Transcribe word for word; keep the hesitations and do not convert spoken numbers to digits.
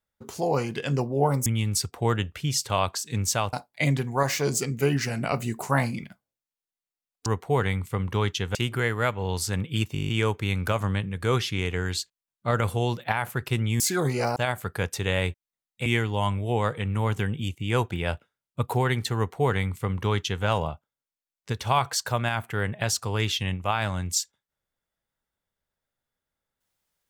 deployed in the war and Union-supported peace talks in South and in Russia's invasion of Ukraine. Reporting from Deutsche Welle, Tigray rebels and Ethiopian government negotiators are to hold African Union Syria, Africa today, a year-long war in northern Ethiopia, according to reporting from Deutsche Welle. The talks come after an escalation in violence